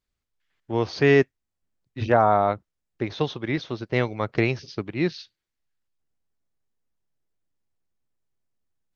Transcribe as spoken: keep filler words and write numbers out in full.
Você já pensou sobre isso? Você tem alguma crença sobre isso?